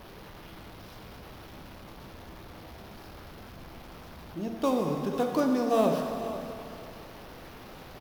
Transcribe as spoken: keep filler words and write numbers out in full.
Не то, ты такой милав.